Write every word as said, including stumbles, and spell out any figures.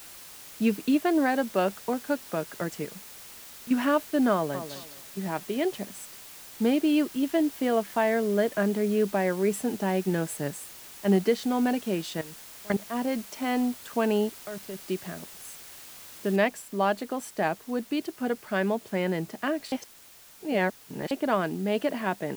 You've even read a book or cookbook or two. You have the knowledge. You have the interest. Maybe you even feel a fire lit under you by a recent diagnosis, an additional medication, or an added ten, twenty, or fifty pounds. The next logical step would be to put a primal plan into action. Yeah, take it on, make it happen.